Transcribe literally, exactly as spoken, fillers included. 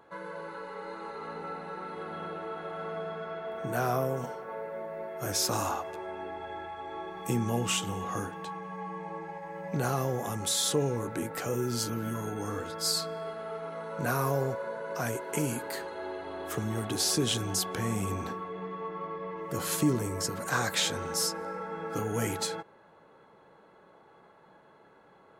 Now I sob, emotional hurt. Now I'm sore because of your words. Now I ache from your decisions' pain, the feelings of actions, the weight